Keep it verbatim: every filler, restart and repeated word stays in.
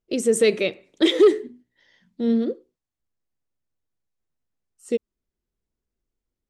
y se seque. Ujú. Sí.